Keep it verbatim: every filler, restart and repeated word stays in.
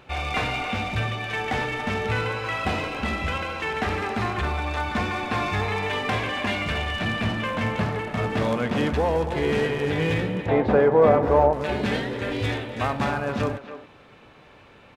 Keep walking, can't say where I'm going. My mind is a